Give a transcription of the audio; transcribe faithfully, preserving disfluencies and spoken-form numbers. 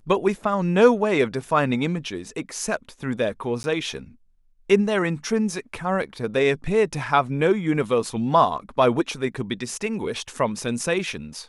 but we found no way of defining images except through their causation. In their intrinsic character, they appeared to have no universal mark by which they could be distinguished from sensations.